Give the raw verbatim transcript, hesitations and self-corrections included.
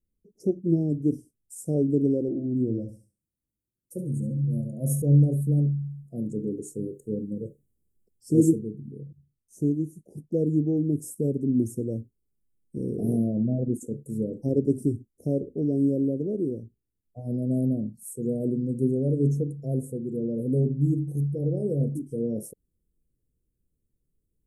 çok nadir saldırılara uğruyorlar. Tabii canım, yani aslanlar falan ancak böyle şey yapıyor onları. Şeyde, şeydeki kurtlar gibi olmak isterdim mesela. Ee, Aa, onlar da çok güzel. Kardaki kar olan yerler var ya. Aynen aynen. Sürü halinde geziyorlar ve çok alfa duruyorlar. Hele o büyük kurtlar var ya artık devasa.